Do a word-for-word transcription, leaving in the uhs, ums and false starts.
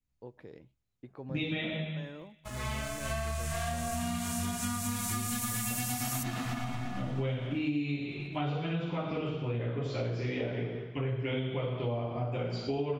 Ok. Y como es muy Dime. húmedo, muy húmedo, pues asustado. Sí, contame. Bueno, y más o menos cuánto nos podría costar ese viaje, por ejemplo, en cuanto a, a transporte